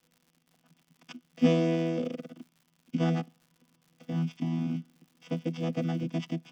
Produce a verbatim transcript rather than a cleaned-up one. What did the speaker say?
Et voilà. Pour l'instant, ça fait déjà pas mal de casse-tête.